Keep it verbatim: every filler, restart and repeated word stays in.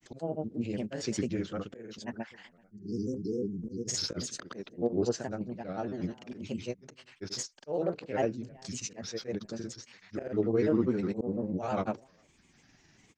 Es todo lo que alguien quisiera hacer. Entonces, yo lo veo y digo, wow.